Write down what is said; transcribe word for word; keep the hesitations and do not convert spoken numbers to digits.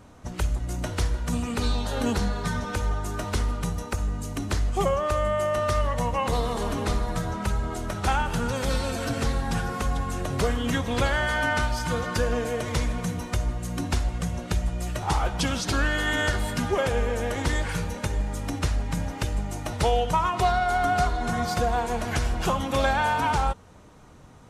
I'm glad